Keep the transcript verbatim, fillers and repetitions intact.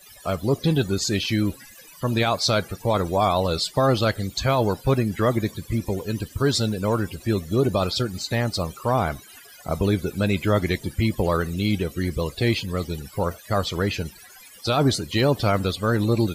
I've looked into this issue from the outside for quite a while. As far as I can tell, we're putting drug-addicted people into prison in order to feel good about a certain stance on crime. I believe that many drug-addicted people are in need of rehabilitation rather than incarceration. It's obvious that jail time does very little to